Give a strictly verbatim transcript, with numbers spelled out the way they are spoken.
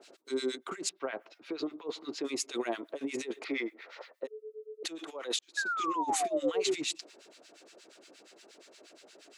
Uh, Chris Pratt fez um post no seu Instagram a dizer que uh, oito horas se tornou o filme mais visto